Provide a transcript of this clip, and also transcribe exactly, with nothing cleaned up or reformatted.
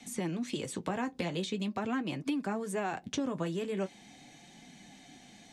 să nu fie supărat pe aleșii din Parlament din cauza ciorovăielilor